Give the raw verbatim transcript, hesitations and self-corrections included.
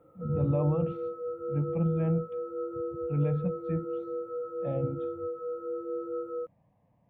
The lovers represent relationships and